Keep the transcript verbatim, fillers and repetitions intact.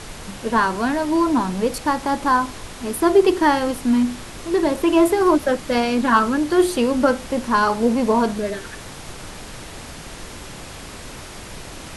रावण वो नॉनवेज खाता था, ऐसा भी दिखाया है उसमें। मतलब ऐसे कैसे हो सकता है, रावण तो शिव भक्त था, वो भी बहुत बड़ा।